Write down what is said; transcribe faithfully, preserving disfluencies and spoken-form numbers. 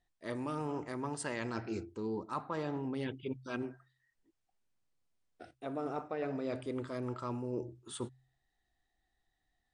Emang emang seenak itu. Apa yang meyakinkan emang apa yang meyakinkan kamu sup-